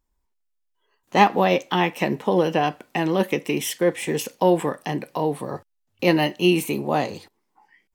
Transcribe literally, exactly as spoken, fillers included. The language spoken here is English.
That way I can pull it up and look at these scriptures over and over in an easy way.